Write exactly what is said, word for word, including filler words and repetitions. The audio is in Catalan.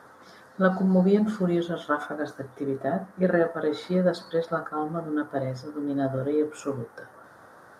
La commovien furioses ràfegues d'activitat i reapareixia després la calma d'una peresa dominadora i absoluta.